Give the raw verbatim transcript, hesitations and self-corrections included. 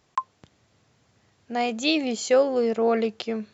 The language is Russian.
найди веселые ролики